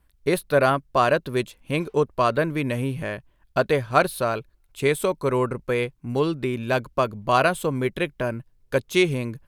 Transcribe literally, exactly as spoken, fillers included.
ਇਸ ਤਰ੍ਹਾਂ ਭਾਰਤ ਵਿੱਚ ਹਿੰਗ ਉਤਪਾਦਨ ਵੀ ਨਹੀਂ ਹੈ ਅਤੇ ਹਰ ਸਾਲ ਛੇ ਸੌ ਕਰੋੜ ਰੁਪਏ ਮੁੱਲ ਦੀ ਲਗਭਗ ਬਾਰਾਂ ਸੌ ਮੀਟ੍ਰਿਕ ਟਨ ਕੱਚੀ ਹਿੰਗ